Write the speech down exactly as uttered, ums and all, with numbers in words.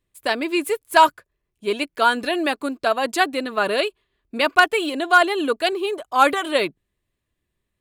تمہ وز ژکھ ییٚلہ کاندرن مےٚ کُن توجہ دنہٕ ورٲے مےٚ پتہٕ ینہٕ والٮ۪ن لوٗکن ہٕنٛدۍ آرڈر رٔٹۍ۔